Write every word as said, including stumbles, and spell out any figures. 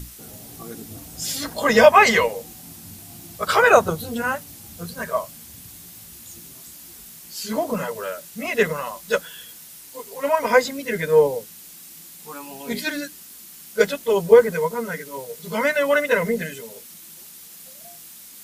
これやばいよ。カメラだったら映るんじゃない？映んないか。すごくないこれ。見えてるかな？じゃあ、俺も今配信見てるけど、これも映るがちょっとぼやけてわかんないけど、画面の汚れみたいなのが見えてるでしょ。